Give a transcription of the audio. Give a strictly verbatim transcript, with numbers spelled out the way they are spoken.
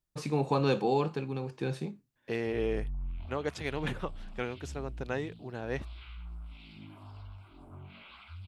Así como jugando deporte, alguna cuestión así. Eh, no, caché que no, pero creo que nunca se lo conté a nadie. Una vez